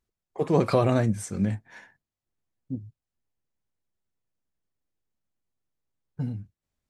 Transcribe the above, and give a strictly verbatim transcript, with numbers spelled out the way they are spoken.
ことは変わらないんですよね。うん。うん。